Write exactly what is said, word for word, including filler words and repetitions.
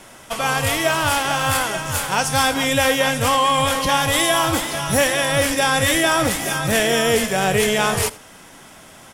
از قبیله نوکریم، هیدریم هیدریم